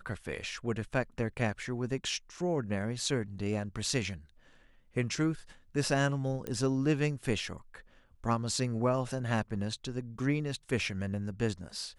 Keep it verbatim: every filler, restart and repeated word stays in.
suckerfish would effect their capture with extraordinary certainty and precision. In truth, this animal is a living fishhook, promising wealth and happiness to the greenest fishermen in the business.